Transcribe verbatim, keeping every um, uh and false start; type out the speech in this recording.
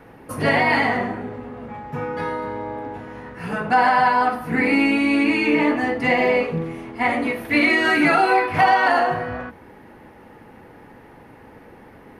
Stand about three in the day, and you feel your cup